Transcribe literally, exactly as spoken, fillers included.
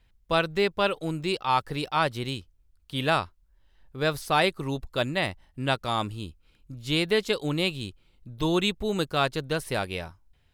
परदे पर उं'दी आखरी हाजरी, किला, व्यावसायिक रूप कन्नै नकाम ही, जेह्‌दे च उ'नें गी दोह्‌री भूमिका च दस्सेआ गेआ।